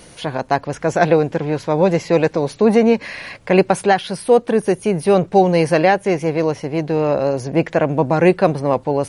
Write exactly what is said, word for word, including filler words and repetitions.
Так вы сказали ў інтэрв'ю «Свабодзе» сёлета ў студзені, калі пасля шэсцьсот трыццаць дзён поўнай ізаляцыі з'явілася відэо з Віктарам Бабарыкам з Новапола